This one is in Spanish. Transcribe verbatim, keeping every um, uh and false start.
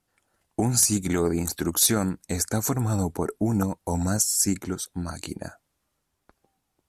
Un ciclo de instrucción está formado por uno o más ciclos máquina.